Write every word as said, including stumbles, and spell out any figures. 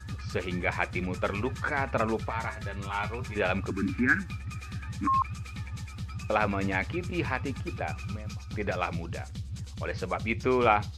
sehingga hatimu terluka terlalu parah dan larut di dalam kebencian. Telah menyakiti hati kita memang tidaklah mudah. Oleh sebab itulah